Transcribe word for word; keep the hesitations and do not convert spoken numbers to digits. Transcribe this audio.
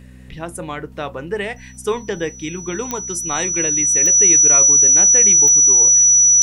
ಅಭ್ಯಾಸ ಮಾಡುತ್ತಾ ಬಂದರೆ ಸೊಂಟದ ಕೀಲುಗಳು ಮತ್ತು ಸ್ನಾಯುಗಳಲ್ಲಿ ಸೆಳೆತ ಎದುರಾಗುವುದನ್ನು ತಡೆಯಬಹುದು.